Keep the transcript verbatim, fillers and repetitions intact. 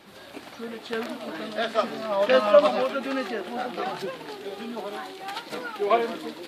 Şöyle çevirip bakalım. Ses tamam, orada döneceğiz. Yukarı.